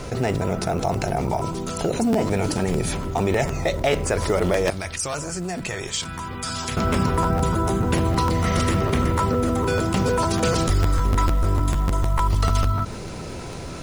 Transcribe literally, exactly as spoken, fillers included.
negyven-ötven tanterem van. Az negyven-ötven év, amire egyszer körbeérnek. Szóval ez, ez nem kevés.